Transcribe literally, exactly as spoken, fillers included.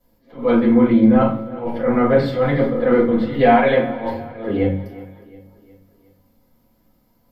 Val di Molina offre una versione che potrebbe consigliare le vostre teorie.